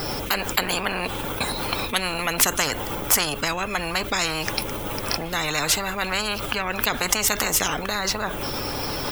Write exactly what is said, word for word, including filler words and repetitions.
อันอันนี้มันมันมันสเตจสี่แปลว่ามันไม่ไปไหนแล้วใช่ไหมมันไม่ย้อนกลับไปที่สเตจสามได้ใช่ป่ะ